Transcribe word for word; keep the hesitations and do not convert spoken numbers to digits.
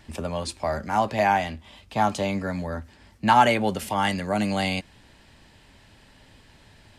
for the most part. Malepeai and Keontae Ingram were not able to find the running lane.